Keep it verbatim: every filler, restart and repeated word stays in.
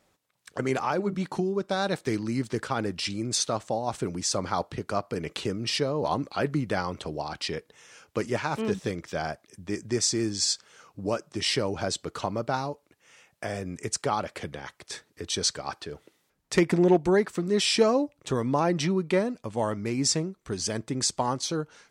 I mean, I would be cool with that if they leave the kind of Gene stuff off and we somehow pick up in a Kim show. I'm, I'd be down to watch it. But you have mm. to think that th- this is what the show has become about, and it's got to connect. It's just got to. Taking a little break from this show to remind you again of our amazing presenting sponsor,